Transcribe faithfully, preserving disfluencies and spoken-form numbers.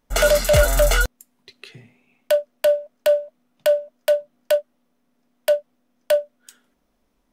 decay.